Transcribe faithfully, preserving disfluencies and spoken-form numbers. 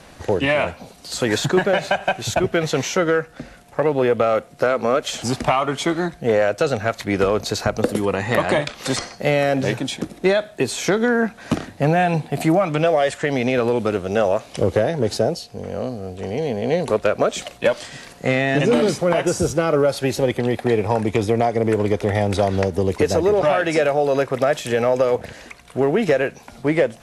Yeah. So you scoop it, you scoop in some sugar, probably about that much. Is this powdered sugar? Yeah, it doesn't have to be, though. It just happens to be what I had. Okay, just and making sure. Yep, it's sugar. And then if you want vanilla ice cream, you need a little bit of vanilla. Okay, makes sense. You know, about that much. Yep. And, and then point out, this is not a recipe somebody can recreate at home because they're not going to be able to get their hands on the, the liquid It's nitrogen. A little right. hard to get a hold of liquid nitrogen, although where we get it, we get